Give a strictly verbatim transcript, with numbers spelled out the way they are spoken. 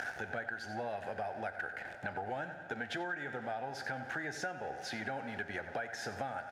that bikers love about Lectric. Number one, the majority of their models come pre-assembled, so you don't need to be a bike savant